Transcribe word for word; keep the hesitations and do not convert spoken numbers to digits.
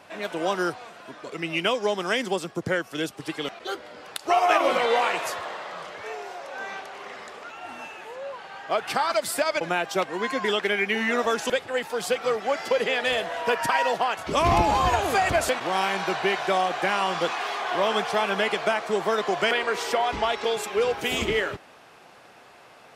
You have to wonder, I mean, you know Roman Reigns wasn't prepared for this particular... Roman with a right. A count of seven. Matchup where we could be looking at a new Universal victory for Ziggler would put him in the title hunt. Oh, and a famous... Grind the big dog down, but Roman trying to make it back to a vertical bend. Shawn Michaels will be here.